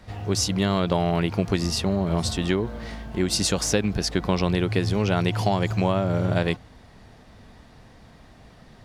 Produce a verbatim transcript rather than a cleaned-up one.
aussi bien dans les compositions en studio et aussi sur scène, parce que quand j'en ai l'occasion, j'ai un écran avec moi, euh, avec